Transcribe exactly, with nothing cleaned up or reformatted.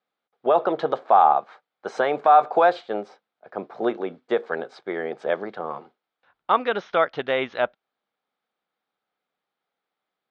Welcome to the five. The same five questions, a completely different experience every time. I'm going to start today's episode